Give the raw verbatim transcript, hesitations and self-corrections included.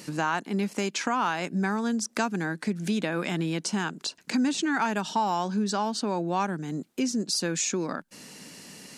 that, and if they try, Maryland's governor could veto any attempt. Commissioner Ida Hall, who's also a waterman, isn't so sure.